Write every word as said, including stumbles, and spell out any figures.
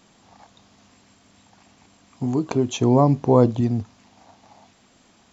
выключи лампу один